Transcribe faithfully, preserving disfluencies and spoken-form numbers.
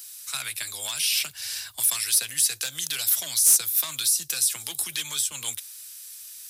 avec un grand H. Enfin, je salue cet ami de la France. Fin de citation. Beaucoup d'émotions donc